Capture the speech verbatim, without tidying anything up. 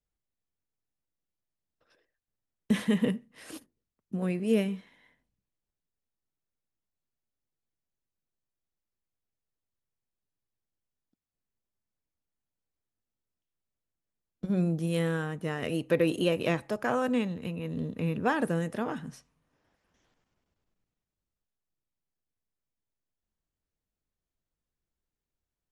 Muy bien. Mm, ya, ya. Y, pero, ¿y, y has tocado en el, en el, en el bar donde trabajas?